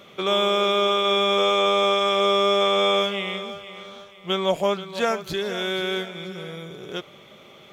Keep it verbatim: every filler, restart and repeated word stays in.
بالحجة